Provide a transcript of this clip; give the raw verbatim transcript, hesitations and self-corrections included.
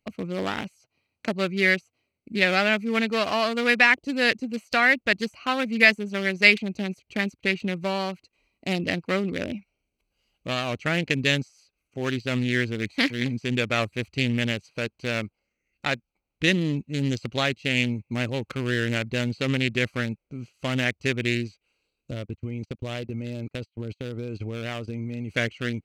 over the last couple of years. You know, I don't know if you want to go all the way back to the to the start, but just how have you guys as an organization, trans- transportation evolved and, and grown, really? Well, I'll try and condense forty-some years of experience into about fifteen minutes, but um, I've been in the supply chain my whole career, and I've done so many different fun activities uh, between supply, demand, customer service, warehousing, manufacturing.